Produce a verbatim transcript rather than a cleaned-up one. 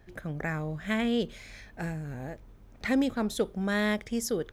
ของเราให้ถ้ามีความสุขมากที่สุด